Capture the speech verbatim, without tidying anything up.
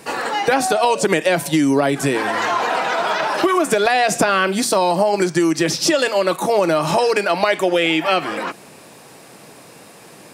That's the ultimate F you right there. When was the last time you saw a homeless dude just chilling on a corner holding a microwave oven?